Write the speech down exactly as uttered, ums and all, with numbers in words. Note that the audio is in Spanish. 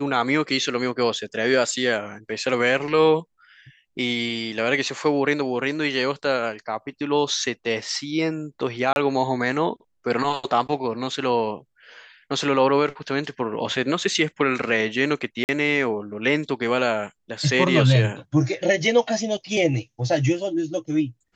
un amigo que hizo lo mismo que vos, se atrevió así a empezar a verlo y la verdad que se fue aburriendo, aburriendo y llegó hasta el capítulo setecientos y algo más o menos, pero no, tampoco, no se lo, no se lo logró ver justamente por, o sea, no sé si es por el relleno que tiene o lo lento que va la, la Es por serie, lo o sea, lento, porque relleno casi no tiene. O sea, yo eso es lo que vi.